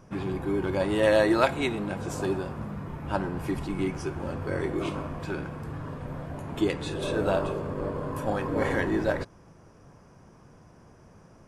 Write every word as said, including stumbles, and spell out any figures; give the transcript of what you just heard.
It was really good. I go, yeah, you're lucky you didn't have to see the one hundred fifty gigs that weren't very good to get to that point where it is actually.